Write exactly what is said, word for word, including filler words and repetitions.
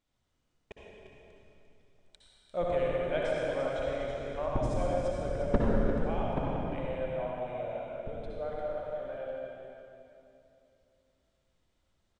Okay, next we're going to change the combo settings. Click up here at the top and on the uh, Ubuntu icon, and then